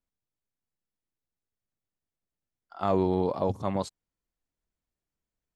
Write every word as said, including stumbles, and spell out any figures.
او او خمس.